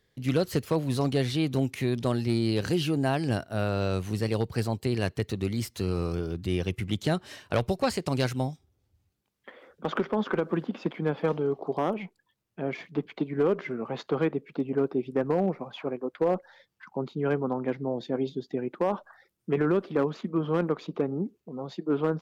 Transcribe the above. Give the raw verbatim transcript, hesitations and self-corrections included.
Du Lot, cette fois, vous engagez donc dans les régionales. Euh, vous allez représenter la tête de liste euh, des Républicains. Alors pourquoi cet engagement ? Parce que je pense que la politique, c'est une affaire de courage. Euh, je suis député du Lot, je resterai député du Lot évidemment, je rassure les Lotois, je continuerai mon engagement au service de ce territoire. Mais le Lot, il a aussi besoin de l'Occitanie, on a aussi besoin de